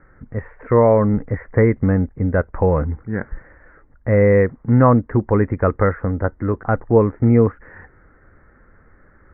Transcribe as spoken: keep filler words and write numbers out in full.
a strong statement in that poem. Yeah. A non too political person that look at world news